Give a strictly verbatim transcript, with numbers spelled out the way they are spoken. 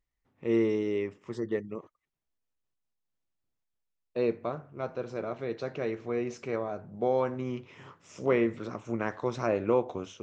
Eh, pues se llenó. Epa, la tercera fecha que ahí fue disque Bad Bunny, fue, o sea, fue una cosa de locos.